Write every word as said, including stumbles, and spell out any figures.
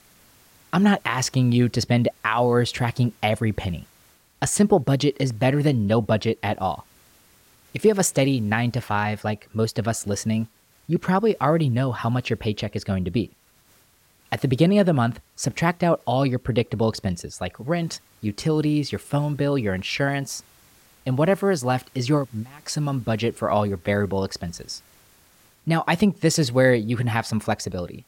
I'm not asking you to spend hours tracking every penny. A simple budget is better than no budget at all. If you have a steady nine to five like most of us listening, you probably already know how much your paycheck is going to be. At the beginning of the month, subtract out all your predictable expenses like rent, utilities, your phone bill, your insurance, and whatever is left is your maximum budget for all your variable expenses. Now, I think this is where you can have some flexibility.